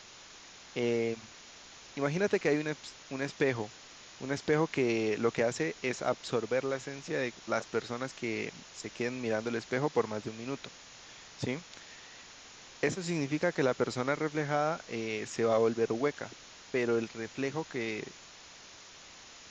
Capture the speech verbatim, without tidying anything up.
Eh, Imagínate que hay un, eps- un espejo, un espejo que lo que hace es absorber la esencia de las personas que se queden mirando el espejo por más de un minuto, ¿sí? Eso significa que la persona reflejada eh, se va a volver hueca, pero el reflejo que